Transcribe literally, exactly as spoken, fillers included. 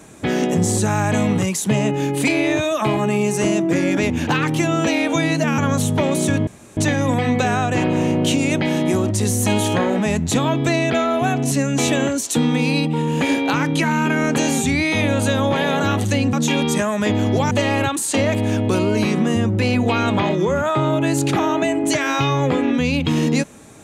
Inside it makes me feel uneasy, baby. I can't live without what I'm supposed to do about it. Keep your distance from it, don't pay no attentions to me. I got a disease, and when I think about you, tell me why that I'm sick. Believe me, be while my world is coming down with me. You